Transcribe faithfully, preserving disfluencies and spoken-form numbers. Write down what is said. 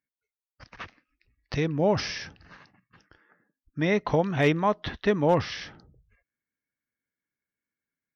Til mors. Vi kom heim att til mors.